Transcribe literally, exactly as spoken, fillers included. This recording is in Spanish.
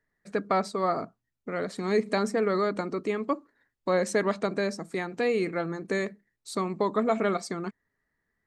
este paso a relación a distancia luego de tanto tiempo puede ser bastante desafiante y realmente son pocas las relaciones